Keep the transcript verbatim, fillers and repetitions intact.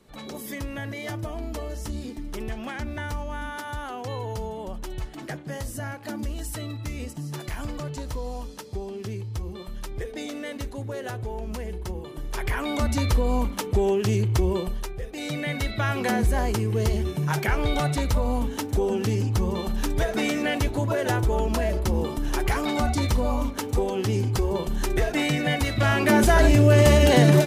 Ufina ni ya bongozi ine mwana wao. Ndapeza ka missing piece akangotiko koliko. Baby nendi kubwela komweko akangotiko koliko. Baby nendi panga zaiwe akangotiko koliko. Baby nendi kubwela komweko akangotiko koliko. Baby nendi panga zaiwe.